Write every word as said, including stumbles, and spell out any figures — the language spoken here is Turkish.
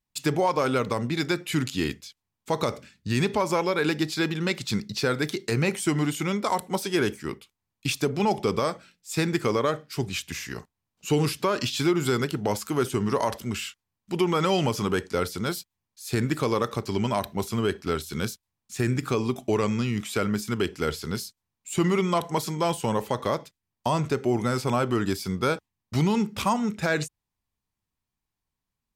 İşte bu adaylardan biri de Türkiye'ydi. Fakat yeni pazarlar ele geçirebilmek için içerideki emek sömürüsünün de artması gerekiyordu. İşte bu noktada sendikalara çok iş düşüyor. Sonuçta işçiler üzerindeki baskı ve sömürü artmış. Bu durumda ne olmasını beklersiniz? Sendikalara katılımın artmasını beklersiniz. Sendikalılık oranının yükselmesini beklersiniz. Sömürünün artmasından sonra fakat Antep Organize Sanayi Bölgesi'nde bunun tam tersi